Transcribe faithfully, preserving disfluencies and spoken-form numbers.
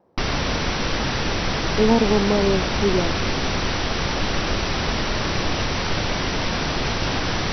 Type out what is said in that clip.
Larva малая хуя.